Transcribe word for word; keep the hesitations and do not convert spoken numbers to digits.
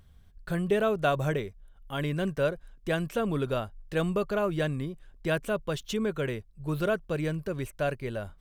खंडेराव दाभाडे आणि नंतर त्यांचा मुलगा त्र्यंबकराव यांनी त्याचा पश्चिमेकडे गुजरातपर्यंत विस्तार केला.